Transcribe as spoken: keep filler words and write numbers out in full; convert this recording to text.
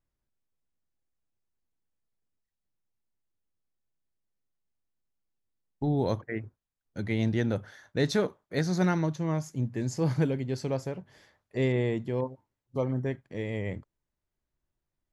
Uh, ok. Ok, entiendo. De hecho, eso suena mucho más intenso de lo que yo suelo hacer. Eh, yo actualmente